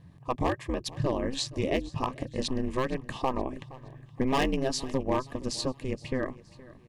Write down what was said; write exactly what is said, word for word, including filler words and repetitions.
Apart from its pillars, the egg pocket is an inverted conoid, reminding us of the work of the Silky Epeira.